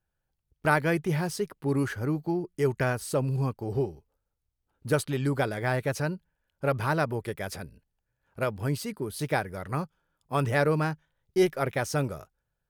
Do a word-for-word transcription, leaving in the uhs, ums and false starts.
प्रागैतिहासिक पुरुषहरूको एउटा समूहको हो जसले लुगा लगाएका छन् र भाला बोकेका छन् र भैँसीको सिकार गर्न अँध्यारोमा एक अर्कासँग